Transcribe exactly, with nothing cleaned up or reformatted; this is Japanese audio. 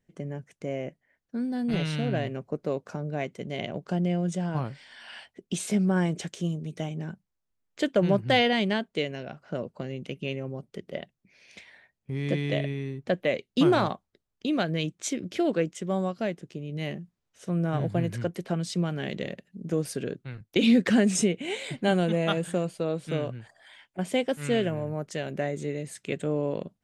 てなくて、そんなうね、将来ん。のことを考えてね、お金をじゃあ、はい。せんまんえん貯金みたいな、ちょっとうんもったうん。いないなっていうのが、そう、個人的に思ってて。だって、へえ。だってはいはい。今、今ね、一今日が一番若い時にね、そんうんなお金使っうんて楽しまないでどうするうん。っていう感じなので、そうそううん。そう。うんまあ、生活うん。するのもうん。もちろん大事ですけど、